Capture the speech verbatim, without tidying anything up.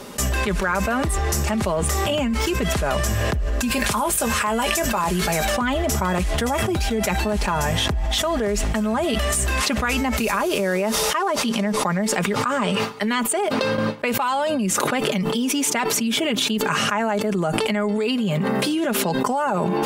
your brow bones, temples, and Cupid's bow. You can also highlight your body by applying the product directly to your décolletage, shoulders, and legs. To brighten up the eye area, highlight the inner corners of your eye. And that's it! By following these quick and easy steps, you should achieve a highlighted look and a radiant, beautiful glow.